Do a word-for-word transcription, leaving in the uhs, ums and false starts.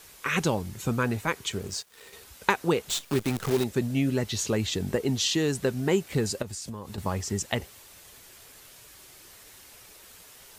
add-on for manufacturers, at which we've been calling for new legislation that ensures the makers of smart devices adhere